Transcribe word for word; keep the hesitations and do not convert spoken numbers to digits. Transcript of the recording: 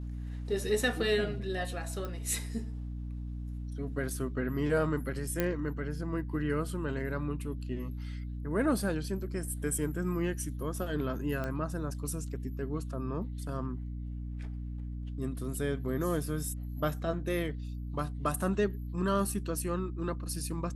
Entonces esas fueron las razones. Súper, súper. Mira, me parece, me parece muy curioso, me alegra mucho que, que bueno, o sea, yo siento que te sientes muy exitosa en la, y además en las cosas que a ti te gustan, ¿no? O sea, y entonces, bueno, eso es bastante, ba- bastante, una situación, una posición bastante